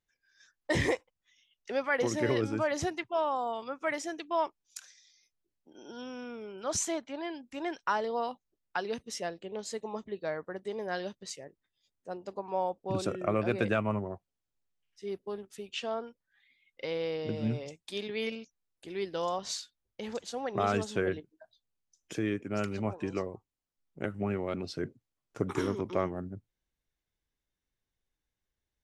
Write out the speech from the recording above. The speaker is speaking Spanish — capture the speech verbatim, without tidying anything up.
Me Porque parece, vos me decís, parecen tipo, me parecen tipo, mm, no sé, tienen, tienen algo, algo especial, que no sé cómo explicar, pero tienen algo especial. Tanto como no sé, Pulp, algo que te ok, llama, no. sí, Pulp Fiction, Ujú. eh, Kill Bill, Kill Bill dos, es bu- son Ay, buenísimas sí, sus películas, sí, tiene el son mismo buenísimas. estilo. Es muy bueno, sí. Te entiendo totalmente.